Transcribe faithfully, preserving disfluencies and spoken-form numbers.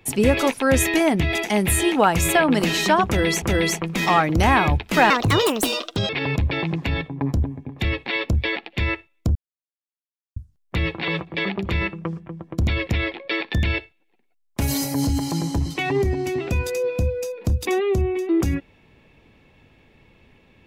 this vehicle for a spin and see why so many shoppers are now proud owners.